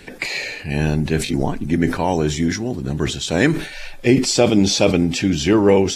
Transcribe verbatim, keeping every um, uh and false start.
And if you want, you give me a call as usual. The number is the same, eight seven seven two zero